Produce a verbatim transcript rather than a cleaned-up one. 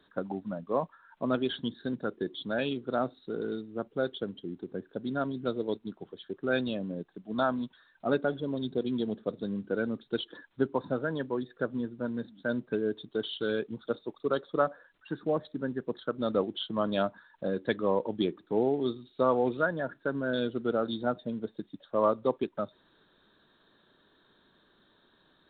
głównego o nawierzchni syntetycznej wraz z zapleczem, czyli tutaj z kabinami dla zawodników, oświetleniem, trybunami, ale także monitoringiem, utwardzeniem terenu, czy też wyposażenie boiska w niezbędny sprzęt, czy też infrastrukturę, która w przyszłości będzie potrzebna do utrzymania tego obiektu. Z założenia chcemy, żeby realizacja inwestycji trwała do piętnastu